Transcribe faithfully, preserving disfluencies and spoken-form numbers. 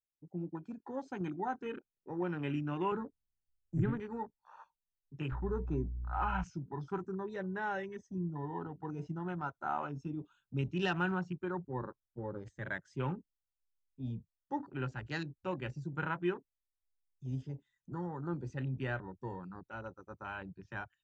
como cualquier cosa en el water, o bueno, en el inodoro, y yo me Ujú. quedé como, te juro que, ah, su, por suerte no había nada en ese inodoro, porque si no me mataba, en serio. Metí la mano así, pero por, por este, reacción, y ¡puc! Lo saqué al toque, así súper rápido, y dije, no, no, empecé a limpiarlo todo, ¿no? Ta, ta, ta, ta, ta, empecé a